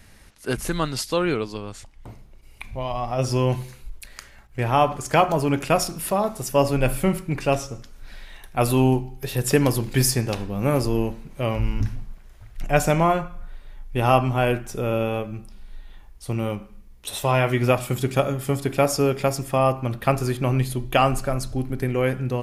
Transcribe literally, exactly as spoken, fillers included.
Erzähl mal eine Story oder sowas. Boah, also, wir haben, es gab mal so eine Klassenfahrt, das war so in der fünften Klasse. Also, ich erzähle mal so ein bisschen darüber, ne? Also, ähm, erst einmal, wir haben halt ähm, so eine, das war ja wie gesagt fünfte, Kla fünfte Klasse, Klassenfahrt, man kannte sich noch nicht so ganz, ganz gut mit den Leuten dort.